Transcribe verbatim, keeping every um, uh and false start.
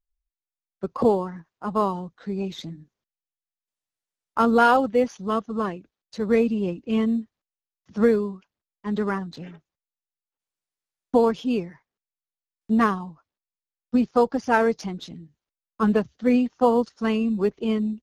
the core of all creation. Allow this love light to radiate in, through, and around you. For here, now, we focus our attention on the threefold flame within